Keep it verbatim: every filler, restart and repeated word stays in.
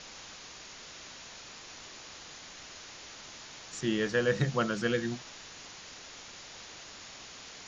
Sí, ese le, bueno, ese le digo.